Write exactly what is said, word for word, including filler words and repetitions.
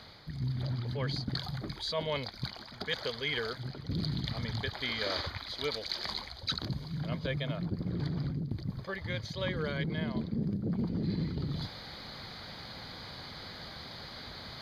Of course, someone bit the leader, I mean bit the uh, swivel. And I'm taking a pretty good sleigh ride now.